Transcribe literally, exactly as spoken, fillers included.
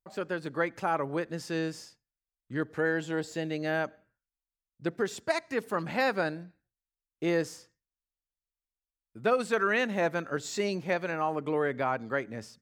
So there's a great cloud of witnesses. Your prayers are ascending up. The perspective from heaven is those that are in heaven are seeing heaven and all the glory of God and greatness.